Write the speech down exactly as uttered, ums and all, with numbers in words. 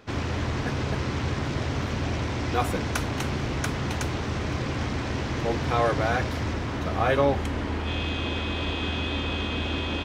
Nothing. Pull the power back to idle.